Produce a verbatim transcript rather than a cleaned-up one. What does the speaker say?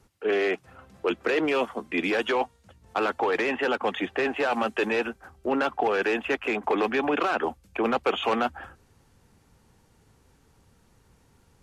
eh, o el premio, diría yo, a la coherencia, a la consistencia, a mantener una coherencia que en Colombia es muy raro, que una persona